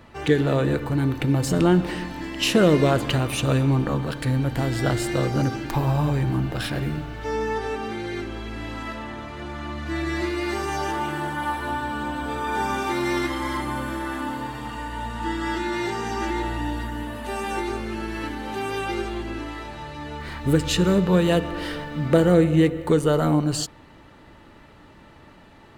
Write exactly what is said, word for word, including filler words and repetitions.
گلایه کنم که مثلا چرا باید کفش‌هایمان را به قیمت از دست دادن پاهایمان بخریم؟ و چرا باید برای یک گذران